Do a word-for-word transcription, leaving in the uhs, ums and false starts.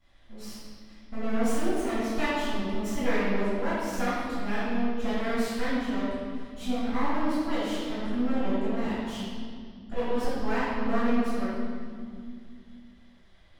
And there was some satisfaction, considering with what self-denying, generous friendship she had always wished and promoted the match. But it was a black morning's work.